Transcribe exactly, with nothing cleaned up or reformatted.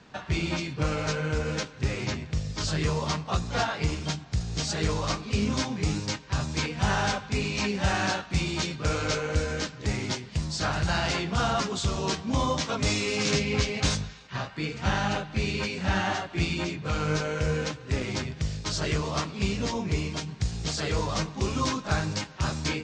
Happy birthday, sa'yo ang pagkain, sa'yo ang inumin. Happy, happy, happy birthday. Sana'y mabusog mo kami. Happy, happy, happy birthday. Sa'yo ang inumin, sa'yo ang pulutan.